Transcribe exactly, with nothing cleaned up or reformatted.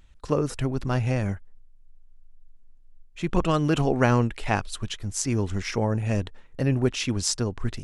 clothed her with my hair. She put on little round caps which concealed her shorn head, and in which she was still pretty.